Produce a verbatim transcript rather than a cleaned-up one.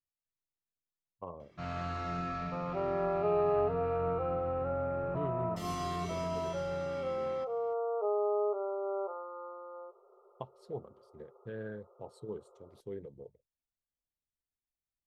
はい。うんうんうん。なるほど。あ、そうなんですね。えー、あ、すごいです。ちゃんとそういうのも。